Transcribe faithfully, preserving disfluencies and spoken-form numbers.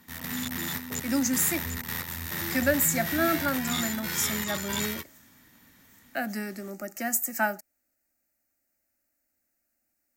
Et donc je sais que même s'il y a plein plein de gens maintenant qui sont des abonnés de, de mon podcast, enfin